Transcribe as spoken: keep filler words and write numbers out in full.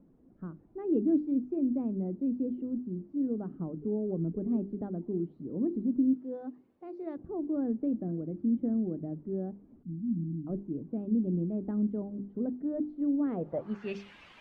好，那也就是现在呢，这些书籍记录了好多我们不太知道的故事，我们只是听歌，但是呢，透过这本《我的青春我的歌》，嗯，了解在那个年代当中，除了歌之外的一些